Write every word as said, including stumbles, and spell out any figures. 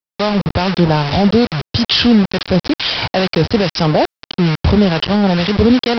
On vous parle de la rando Pitchoun cette fois-ci avec Sébastien Bach, qui est premier adjoint à la mairie de Bruniquel.